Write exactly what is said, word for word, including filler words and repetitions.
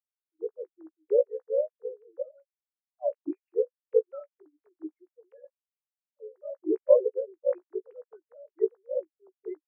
Just like you can get it, you're absolutely right. I'll teach you, but not so you can teach you from that. I will not be a part of everybody giving up their God-given right to a state